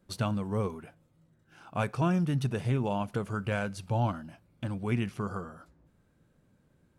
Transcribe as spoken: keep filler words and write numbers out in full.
down the road. I climbed into the hayloft of her dad's barn and waited for her.